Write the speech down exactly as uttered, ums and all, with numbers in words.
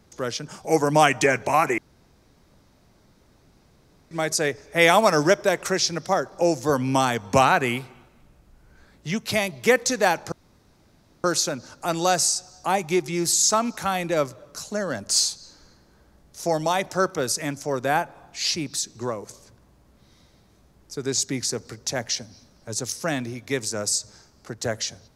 expression, over my dead body. You might say, hey, I want to rip that Christian apart over my body. You can't get to that per person unless I give you some kind of clearance for my purpose and for that sheep's growth. So this speaks of protection. As a friend, he gives us protection.